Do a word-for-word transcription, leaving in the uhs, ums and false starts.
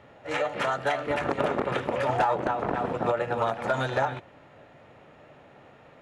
അധികം പ്രാധാന്യം കൊടുക്കുന്നുണ്ടാവും. ഫുട്ബോളിന് മാത്രമല്ല